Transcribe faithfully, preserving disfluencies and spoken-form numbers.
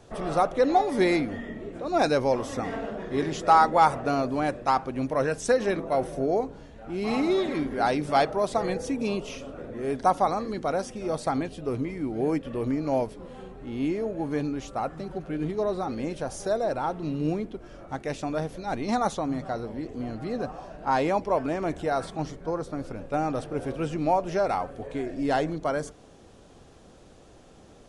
Utilizado porque ele não veio, então não é devolução. Ele está aguardando uma etapa de um projeto, seja ele qual for, e aí vai para o orçamento seguinte. Ele está falando, me parece que orçamento de dois mil e oito, dois mil e nove. E o governo do estado tem cumprido rigorosamente, acelerado muito a questão da refinaria. Em relação à Minha Casa Minha Vida, aí é um problema que as construtoras estão enfrentando, as prefeituras de modo geral, porque, e aí me parece